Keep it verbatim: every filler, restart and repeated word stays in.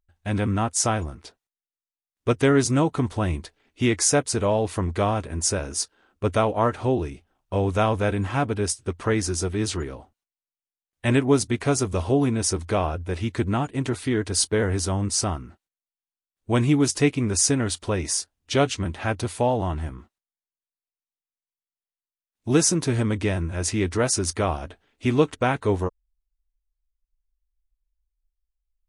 and am not silent. But there is no complaint, he accepts it all from God and says, But thou art holy, O thou that inhabitest the praises of Israel. And it was because of the holiness of God that he could not interfere to spare his own Son. When he was taking the sinner's place, judgment had to fall on him. Listen to him again as he addresses God. He looked back over